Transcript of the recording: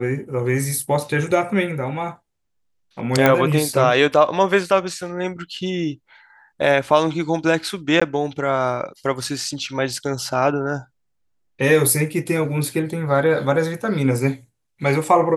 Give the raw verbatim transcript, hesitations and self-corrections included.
Talvez talvez isso possa te ajudar também, dá uma, dá uma É, eu olhada vou nisso, tentar. sabe? Eu tava, uma vez eu tava pensando, eu lembro que é, falam que o complexo B é bom pra, pra você se sentir mais descansado, né? É, eu sei que tem alguns que ele tem várias, várias vitaminas, né? Mas eu falo